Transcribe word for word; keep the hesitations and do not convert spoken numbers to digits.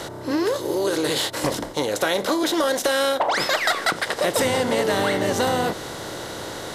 Gruselig. Hier ist ein Puschmonster. Erzähl mir deine Sorgen.